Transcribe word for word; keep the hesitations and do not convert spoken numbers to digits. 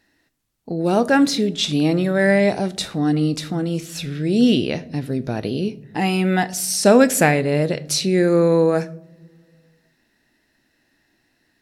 Welcome to January of twenty twenty-three, everybody. I'm so excited to